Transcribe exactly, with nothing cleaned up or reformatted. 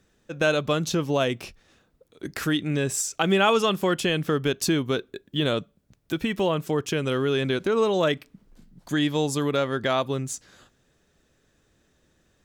that a bunch of like cretinous, I mean, I was on four chan for a bit too, but you know, the people on four chan that are really into it, they're little like Greevils or whatever, goblins.